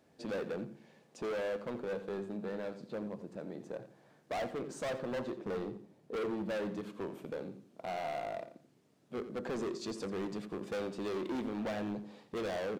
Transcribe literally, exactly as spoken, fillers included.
to motivate them to uh, conquer their fears than being able to jump off the ten metre. But I think psychologically it will be very difficult for them uh, because it's just a really difficult thing to do, even when, you know,